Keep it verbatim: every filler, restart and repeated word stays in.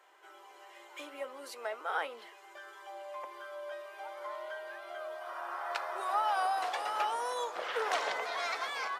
Maybe I'm losing my mind. Whoa!